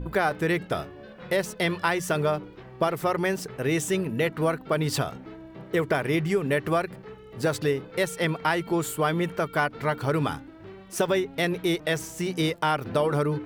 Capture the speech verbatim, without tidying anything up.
का अतिरिक्त एसएमआईसँग performance racing network पनि छ, एउटा रेडियो नेटवर्क जसले एसएमआईको स्वामित्वका ट्रकहरूमा सबै एनएससीएआर दौडहरू